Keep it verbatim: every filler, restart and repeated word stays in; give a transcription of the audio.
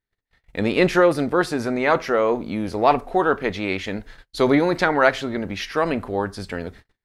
And the intros and verses in the outro use a lot of chord arpeggiation, so the only time we're actually going to be strumming chords is during the